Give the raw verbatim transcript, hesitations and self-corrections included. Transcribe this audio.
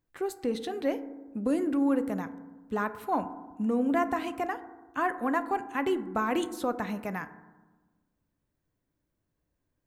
Metro station ᱨᱮ ᱵᱟᱹᱧ ᱨᱩᱣᱟᱹᱲ ᱠᱟᱱᱟ᱾ ᱯᱞᱟᱴᱯᱷᱚᱨᱢ ᱱᱳᱝᱨᱟ ᱛᱟᱦᱮᱸ ᱠᱟᱱᱟ ᱟᱨ ᱚᱱᱟ ᱠᱷᱚᱱ ᱟᱹᱰᱤ ᱵᱟᱹᱲᱤᱡ ᱥᱚ ᱛᱟᱦᱮᱸ ᱠᱟᱱᱟ᱾